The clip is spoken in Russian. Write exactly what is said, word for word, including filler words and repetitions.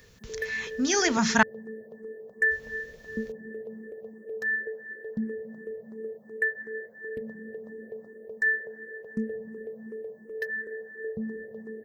Милый во Франции.